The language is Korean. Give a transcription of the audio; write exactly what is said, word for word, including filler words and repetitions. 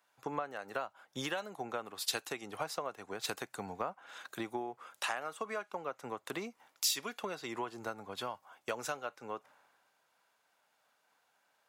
뿐만이 아니라 일하는 공간으로서 재택이 이제 활성화되고요. 재택근무가. 그리고 다양한 소비 활동 같은 것들이 집을 통해서 이루어진다는 거죠. 영상 같은 것